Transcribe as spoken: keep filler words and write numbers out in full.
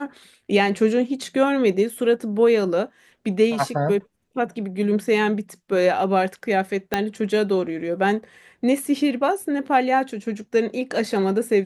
Yani çocuğun hiç görmediği, suratı boyalı, bir değişik Aha. böyle pat gibi gülümseyen bir tip, böyle abartı kıyafetlerle çocuğa doğru yürüyor. Ben ne sihirbaz ne palyaço, çocukların ilk aşamada